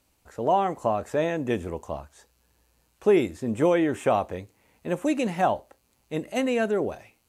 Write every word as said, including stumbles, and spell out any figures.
alarm clocks, and digital clocks. Please enjoy your shopping, and if we can help in any other way,